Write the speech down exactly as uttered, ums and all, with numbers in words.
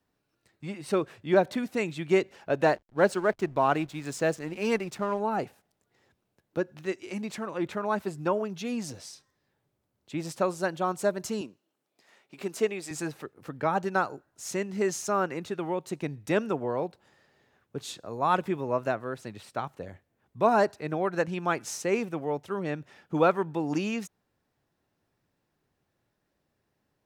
You, so you have two things. You get uh, that resurrected body, Jesus says, and, and eternal life. But the, and eternal, eternal life is knowing Jesus. Jesus tells us that in John seventeen. He continues, he says, for, for God did not send his Son into the world to condemn the world, which a lot of people love that verse, they just stop there. But in order that he might save the world through him, whoever believes